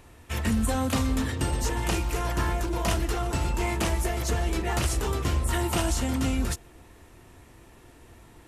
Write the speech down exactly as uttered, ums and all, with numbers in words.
很躁动，这一刻爱我的痛，恋爱在这一秒心动，才发现你。